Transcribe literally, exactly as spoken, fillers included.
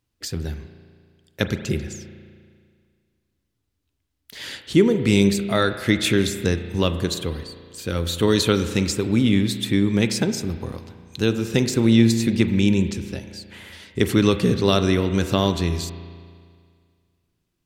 of them. Epictetus. Human beings are creatures that love good stories. So stories are the things that we use to make sense of the world. They're the things that we use to give meaning to things. If we look at a lot of the old mythologies,